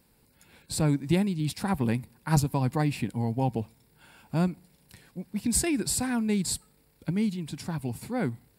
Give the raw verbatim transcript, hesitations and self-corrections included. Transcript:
So the energy is travelling as a vibration or a wobble. Um, we can see that sound needs a medium to travel through.